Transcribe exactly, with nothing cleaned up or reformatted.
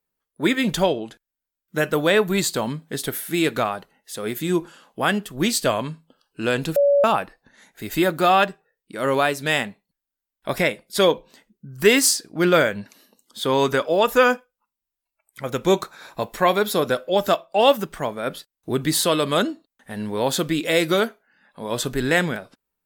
We've been told that the way of wisdom is to fear God. So if you want wisdom, learn to fear God. If you fear God, you're a wise man. Okay, so this we learn. So the author of the book of Proverbs, or the author of the Proverbs, would be Solomon, and will also be Agur, and will also be Lemuel.